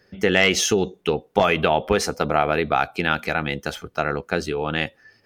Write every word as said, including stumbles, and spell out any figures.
lei sotto, poi dopo è stata brava Rybakina chiaramente a sfruttare l'occasione